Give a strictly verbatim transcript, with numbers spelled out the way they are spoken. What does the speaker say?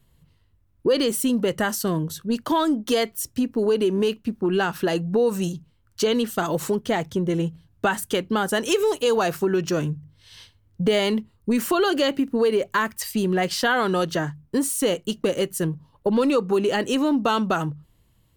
wey dey sing better songs. We can't get people where they make people laugh like Bovi, Jennifer or Funke Akindele, Basket Mouth, and even A Y follow join. Then we follow get people where they act film like Sharon Oja, Nse Ikpe Etim, Omoni Oboli, and even Bam Bam,